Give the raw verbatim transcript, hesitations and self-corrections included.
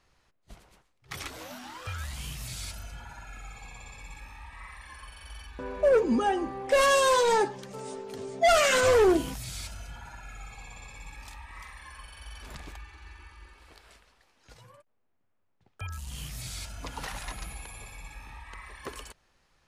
Oh my God! Wow!